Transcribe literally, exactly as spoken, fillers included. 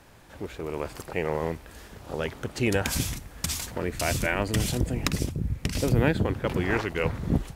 Wish they would have left the paint alone. I like patina, twenty-five thousand or something. That was a nice one a couple of years ago.